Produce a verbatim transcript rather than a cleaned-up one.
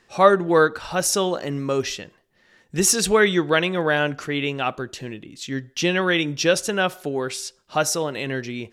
hard work, hustle, and motion. This is where you're running around creating opportunities. You're generating just enough force, hustle, and energy